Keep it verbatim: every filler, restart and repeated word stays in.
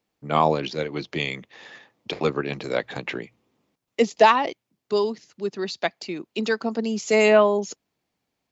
knowledge that it was being delivered into that country. Is that both with respect to intercompany sales